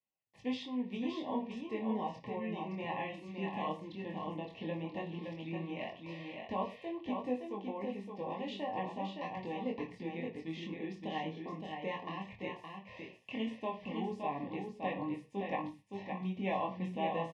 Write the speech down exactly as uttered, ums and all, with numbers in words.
Zwischen Wien Zwischen und Wien dem Nordpol liegen mehr als viertausendfünfhundert Kilometer Luftlinie. Trotzdem gibt es sowohl historische als auch aktuelle Bezüge zwischen Österreich und der Arktis. Christoph Rusam ist bei uns zu Gast, Media Officer des